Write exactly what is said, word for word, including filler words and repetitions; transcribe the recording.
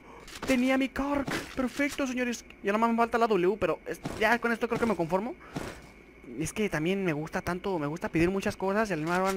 Tenía mi Kark. Perfecto, señores. Ya nomás me falta la W, pero ya con esto creo que me conformo. Es que también me gusta tanto, me gusta pedir muchas cosas y al mismo